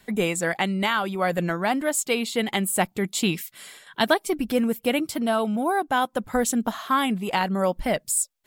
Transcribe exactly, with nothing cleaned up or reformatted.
Stargazer, and now you are the Narendra Station and Sector Chief. I'd like to begin with getting to know more about the person behind the Admiral Pips.